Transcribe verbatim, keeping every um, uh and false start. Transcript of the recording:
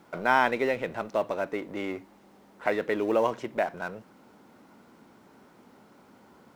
หน้านี่ก็ยังเห็นทำตัวปกติดีใครจะไปรู้แล้วว่าเขาคิดแบบนั้น